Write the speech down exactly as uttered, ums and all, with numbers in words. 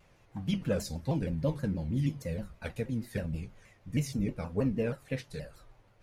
Biplace en tandem d'entraînement militaire à cabine fermée dessiné par Wendell Flechter.